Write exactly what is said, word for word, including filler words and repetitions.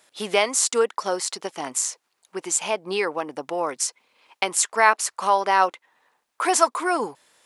He then stood close to the fence, with his head near one of the boards, and Scraps called out, "Crizzle Crew,